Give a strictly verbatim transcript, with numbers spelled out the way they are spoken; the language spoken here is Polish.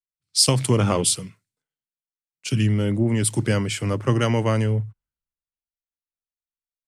software house'em. Czyli my głównie skupiamy się na programowaniu,